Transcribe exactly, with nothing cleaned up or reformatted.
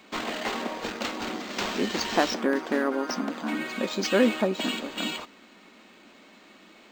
They just pester her terrible sometimes, but she's very patient with them.